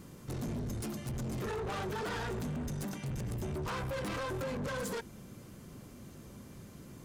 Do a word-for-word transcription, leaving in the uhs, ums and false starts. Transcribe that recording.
Wonderland, Africa,